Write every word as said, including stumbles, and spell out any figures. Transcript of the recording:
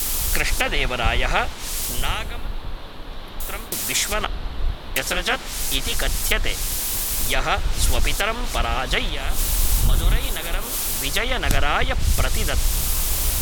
कृष्णदेवरायः नागमपुत्रं विश्वनाथं व्यसृजत् इति कथ्यते। यः स्वपितरं पराजय्य मदुरैनगरं विजयनगराय प्रतिदत्त